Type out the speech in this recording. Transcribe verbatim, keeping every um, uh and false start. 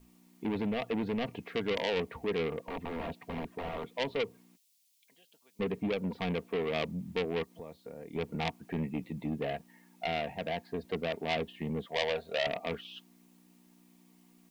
It was enough. It was enough to trigger all of Twitter over the last twenty-four hours. Also, just a quick note: if you haven't signed up for uh, Bulwark Plus, uh, you have an opportunity to do that. Uh, have access to that live stream as well as uh, our